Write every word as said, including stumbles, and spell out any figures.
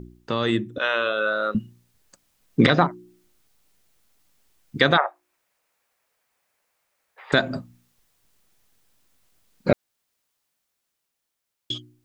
طيب آه جدع. جدع. لا.